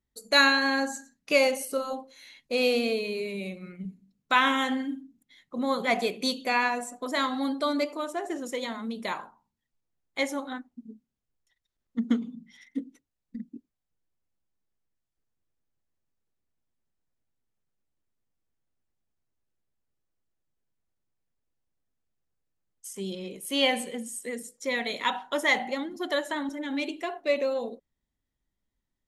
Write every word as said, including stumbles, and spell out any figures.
tostadas, queso, eh, pan, como galletitas, o sea, un montón de cosas, eso se llama migao. Eso, ah, sí, sí, es, es, es chévere. Ah, o sea, digamos, nosotros estamos en América, pero